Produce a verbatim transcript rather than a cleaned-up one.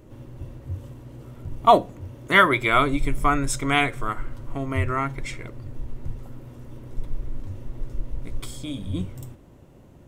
Oh, there we go. You can find the schematic for a homemade rocket ship. The key.